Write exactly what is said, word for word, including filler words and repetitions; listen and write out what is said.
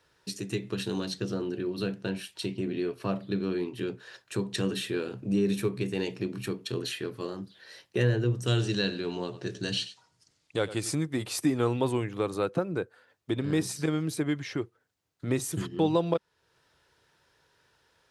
İşte tek başına maç kazandırıyor. Uzaktan şut çekebiliyor. Farklı bir oyuncu. Çok çalışıyor. Diğeri çok yetenekli. Bu çok çalışıyor falan. Genelde bu tarz ilerliyor muhabbetler. Ya kesinlikle ikisi de inanılmaz oyuncular zaten de. Benim Messi Evet. dememin sebebi şu. Messi Hı hı. futboldan